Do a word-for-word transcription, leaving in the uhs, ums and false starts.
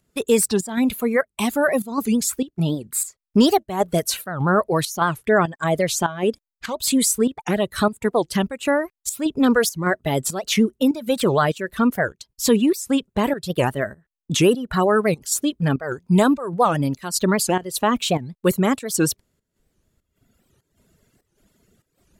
is designed for your ever-evolving sleep needs. Need a bed that's firmer or softer on either side? Helps you sleep at a comfortable temperature? Sleep Number Smart Beds let you individualize your comfort, so you sleep better together. J D Power ranks Sleep Number number one in customer satisfaction with mattresses.